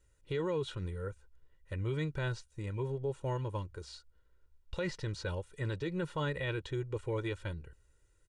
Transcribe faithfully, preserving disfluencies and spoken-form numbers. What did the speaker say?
He arose from the earth, and moving past the immovable form of Uncas, placed himself in a dignified attitude before the offender.